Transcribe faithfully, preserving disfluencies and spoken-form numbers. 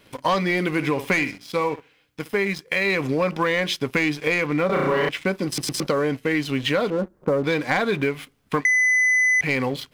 on the individual phases. So the phase A of one branch, the phase A of another branch, fifth and sixth are in phase with each other, are then additive from panels.